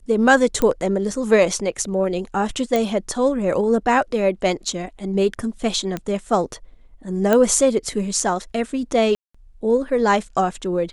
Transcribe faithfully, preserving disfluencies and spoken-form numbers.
Their mother taught them a little verse next morning after they had told her all about their adventure and made confession of their fault, and Lois said it to herself every day all her life afterward.